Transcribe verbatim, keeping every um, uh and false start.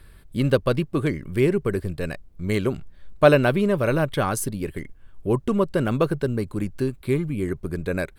இந்த பதிப்புகள் வேறுபடுகின்றன, மேலும் பல நவீன வரலாற்று ஆசிரியர்கள் ஒட்டுமொத்த நம்பகத்தன்மை குறித்து கேள்வி எழுப்புகின்றனர்.